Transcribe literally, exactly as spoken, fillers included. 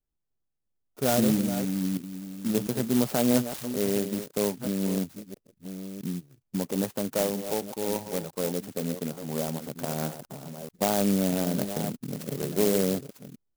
Claro. Y, y estos últimos años he visto mi, mi- como que me he estancado un poco, bueno, por el hecho también que nos mudamos acá a España, nació nuestro bebé,